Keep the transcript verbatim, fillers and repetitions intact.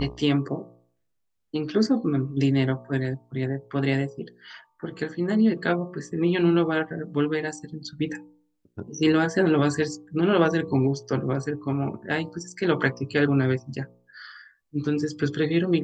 de tiempo, incluso dinero podría, podría, podría decir, porque al final y al cabo, pues el niño no lo va a volver a hacer en su vida. Y si lo hace, no lo va a hacer, no lo va a hacer con gusto, lo va a hacer como, ay, pues es que lo practiqué alguna vez y ya. Entonces, pues prefiero mi